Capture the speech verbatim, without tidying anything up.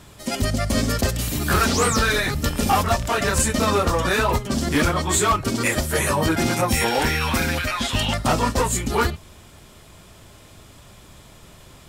Recuerde, habla Payasito de Rodeo y en la locución, el feo de Dimentanzón. Adultos cincuenta.